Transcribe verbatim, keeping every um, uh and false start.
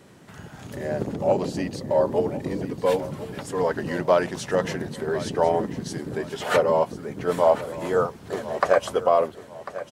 And all the seats are molded into the boat. It's sort of like a unibody construction. It's very strong. You can see that they just cut off, they trim off here, and attach to the bottoms.